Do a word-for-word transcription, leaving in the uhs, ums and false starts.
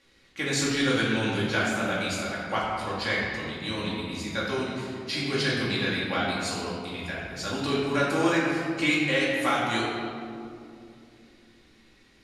che nel suo giro del mondo è già stata vista da quattrocento milioni di visitatori, cinquecentomila dei quali solo in Italia. Saluto il curatore, che è Fabio